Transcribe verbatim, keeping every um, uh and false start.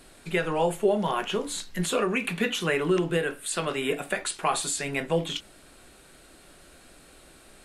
together all four modules and sort of recapitulate a little bit of some of the effects processing and voltage